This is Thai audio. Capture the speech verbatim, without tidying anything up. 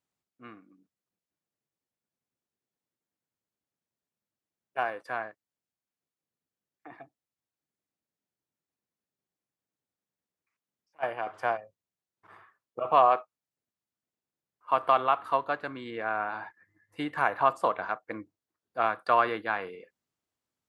อืม ใช่ ๆ ใช่ครับ ใช่ แล้วพอ พอตอนรับเขาก็จะมี อ่า ที่ถ่ายทอดสดอะครับ เป็น อ่า จอใหญ่ ๆ